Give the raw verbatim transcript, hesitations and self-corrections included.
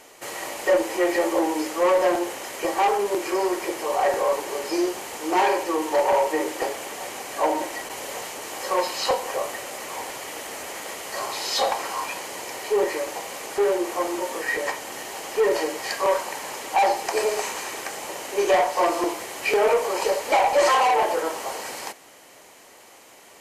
تبکیت امیدوارم که همون جور که تو الان بودی مرد و مقابل آمد تا صبح تا صبح گیرجم بریم هم بکشه گیرجم چکار از این نگهبانو کیا رو کشه نه که خبر ندارم